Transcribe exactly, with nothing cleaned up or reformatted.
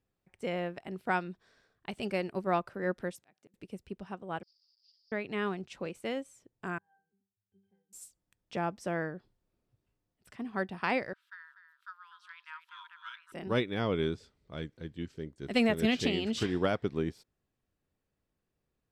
and from, I think, an overall career perspective, because people have a lot of right now and choices. Um, jobs are, it's kind of hard to hire for, for roles right now for whatever reason. Right now it is. I, I do think that I think that's going to change pretty rapidly.